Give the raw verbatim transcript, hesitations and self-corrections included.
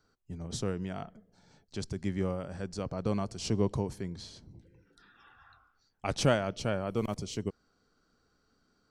You know, sorry, me, I, just to give you a heads up, I don't know how to sugarcoat things. I try, I try, I don't know how to sugarcoat.